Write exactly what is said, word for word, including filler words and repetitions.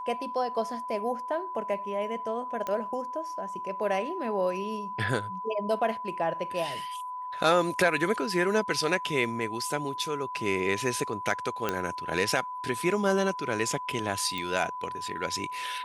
qué tipo de cosas te gustan, porque aquí hay de todos para todos los gustos, así que por ahí me voy yendo para explicarte qué hay. Am, claro, yo me considero una persona que me gusta mucho lo que es ese contacto con la naturaleza. Prefiero más la naturaleza que la ciudad, por decirlo así.